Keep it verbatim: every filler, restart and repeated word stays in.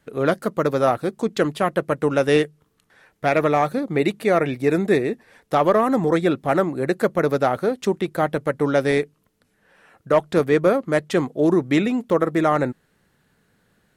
இழக்கப்படுவதாக குற்றம் சாட்டப்பட்டுள்ளது. பரவலாக மெடிக்கேரில் இருந்து தவறான முறையில் பணம் எடுக்கப்படுவதாக சுட்டிக்காட்டப்பட்டுள்ளது. டாக்டர் வெபர் மற்றும் ஒரு பில்லிங் தொடர்பிலான